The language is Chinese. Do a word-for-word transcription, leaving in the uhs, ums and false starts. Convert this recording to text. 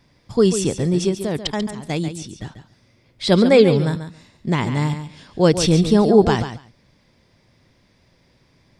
会写的那些字儿掺杂在一起的。什么内容呢？奶奶，我前天误把